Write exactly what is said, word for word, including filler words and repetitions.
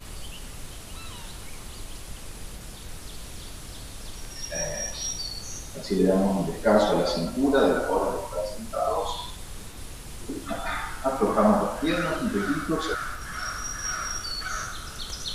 Eso. Así le damos un descanso a la cintura del borde de estar sentados. Aflojamos las piernas un poquito.